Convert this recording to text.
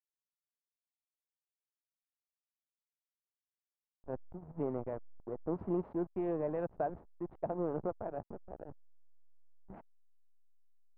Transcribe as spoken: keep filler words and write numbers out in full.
Pra tu ver, né, cara? É tão silencioso que a galera sabe se esse carro não anda na parada, na parada.